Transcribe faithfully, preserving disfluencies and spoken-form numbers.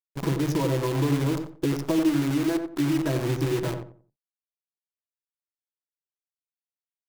Prozesuaren ondorioz, espaidu gehienak tirita egiten dira.